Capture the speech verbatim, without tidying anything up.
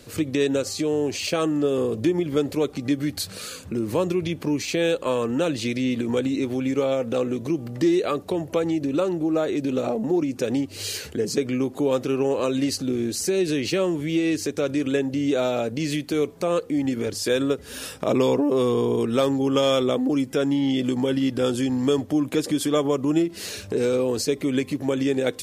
Afrique des Nations CHAN deux mille vingt-trois qui débute le vendredi prochain en Algérie. Le Mali évoluera dans le groupe D en compagnie de l'Angola et de la Mauritanie. Les aigles locaux entreront en lice le seize janvier, c'est-à-dire lundi à dix-huit heures temps universel. Alors euh, l'Angola, la Mauritanie et le Mali dans une même poule, qu'est-ce que cela va donner? euh, On sait que l'équipe malienne est active.